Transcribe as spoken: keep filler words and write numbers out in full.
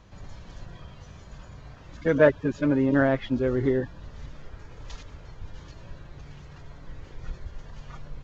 Let's go back to some of the interactions over here.